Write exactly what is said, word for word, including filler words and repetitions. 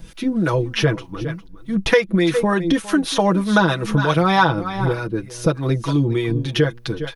Do you know, gentlemen, you take me for a different sort of man from what I am, he added, suddenly gloomy and dejected.